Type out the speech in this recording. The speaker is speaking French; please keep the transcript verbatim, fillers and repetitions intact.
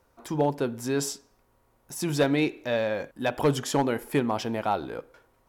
tout bon top dix si vous aimez euh, la production d'un film en général, là.